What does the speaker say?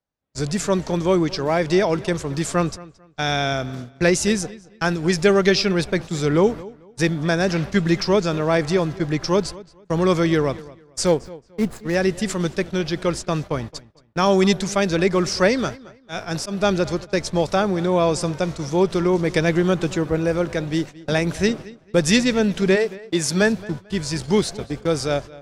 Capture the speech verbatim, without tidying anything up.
The different convoys which arrived here all came from different um, places, and with derogation respect to the law, they managed on public roads and arrived here on public roads from all over Europe. So it's reality from a technological standpoint. Now we need to find the legal frame, uh, and sometimes that's what takes more time. We know how sometimes to vote a law, make an agreement at European level can be lengthy. But this event today is meant to give this boost, because uh,